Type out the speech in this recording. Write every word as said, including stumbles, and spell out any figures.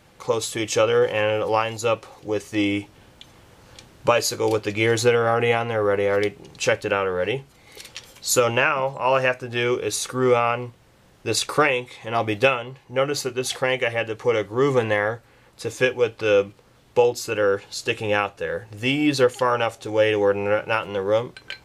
close to each other, and it lines up with the bicycle with the gears that are already on there already. I already checked it out already. So now all I have to do is screw on this crank and I'll be done. Notice that this crank I had to put a groove in there to fit with the bolts that are sticking out there. These are far enough away to where they're not in the room